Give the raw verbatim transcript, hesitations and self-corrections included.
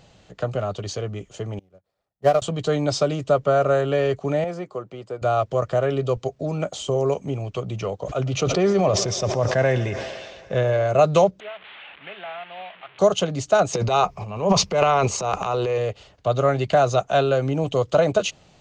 campionato di Serie B femminile. Gara subito in salita per le cunesi, colpite da Porcarelli dopo un solo minuto di gioco. Al diciottesimo la stessa Porcarelli eh, raddoppia, Mellano accorcia le distanze, dà una nuova speranza alle padrone di casa al minuto trentacinque.